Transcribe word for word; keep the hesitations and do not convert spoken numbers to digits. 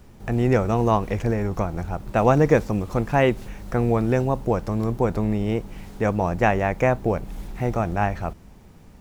อันนี้เดี๋ยวต้องลองเอ็กซเรย์ดูก่อนนะครับแต่ว่าถ้าเกิดสมมติคนไข้กังวลเรื่องว่าปวดตรงนู้นปวดตรงนี้เดี๋ยวหมอจ่ายยาแก้ปวดให้ก่อนได้ครับ